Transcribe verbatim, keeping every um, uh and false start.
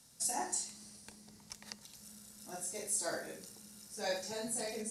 Set. Let's get started. So I have ten seconds